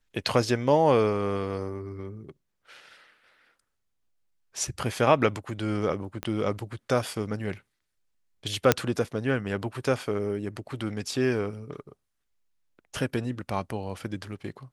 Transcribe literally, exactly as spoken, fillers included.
Et troisièmement, euh, c'est préférable à beaucoup de, à beaucoup de, à beaucoup de taf euh, manuel. Je dis pas tous les tafs manuels, mais il y a beaucoup de taf, euh, il y a beaucoup de métiers euh, très pénibles par rapport au fait de développer, quoi.